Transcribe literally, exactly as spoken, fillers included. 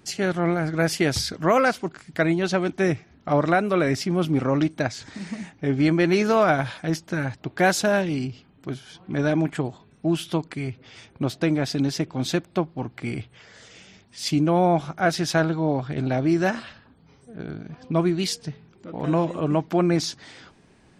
Gracias, Rolas, gracias. Rolas, porque cariñosamente a Orlando le decimos mis rolitas. Eh, bienvenido a, a esta tu casa y pues me da mucho gusto que nos tengas en ese concepto, porque si no haces algo en la vida, eh, no viviste. O no, o no pones